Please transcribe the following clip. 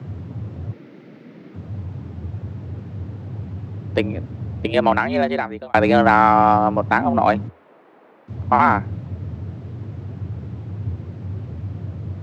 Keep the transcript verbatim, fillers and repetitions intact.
Tình tình yêu màu nắng như là chứ làm gì không phải tình yêu là một nắng ông nội. Có à?